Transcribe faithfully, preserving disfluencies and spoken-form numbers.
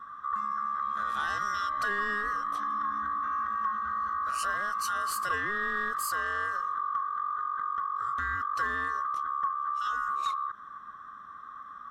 Видит життя стріться біти.